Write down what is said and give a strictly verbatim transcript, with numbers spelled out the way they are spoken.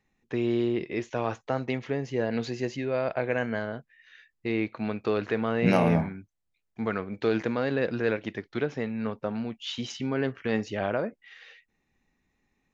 está bastante influenciada. No sé si has ido a, a Granada, eh, como en todo el tema No, de, no. mm, bueno, en todo el tema de la, de la arquitectura se nota muchísimo la influencia árabe.